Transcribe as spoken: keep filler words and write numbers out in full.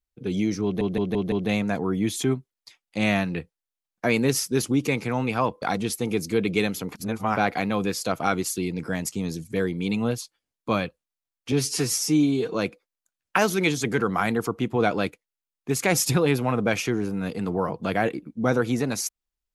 the usual Dame that we're used to. And I mean, this this weekend can only help. I just think it's good to get him some back. I know this stuff, obviously, in the grand scheme is very meaningless, but just to see, like, I also think it's just a good reminder for people that, like, this guy still is one of the best shooters in the in the world. Like, I whether he's in a